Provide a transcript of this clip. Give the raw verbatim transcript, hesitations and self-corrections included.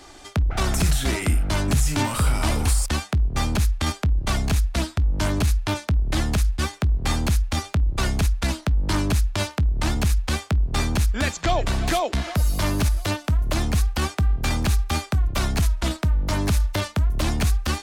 диджей Дима Хаус. Let's go, go!